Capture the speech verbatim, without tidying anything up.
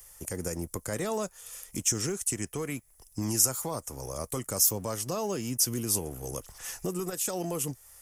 никогда не покоряла и чужих территорий не захватывала, а только освобождала и цивилизовывала. Но для начала можем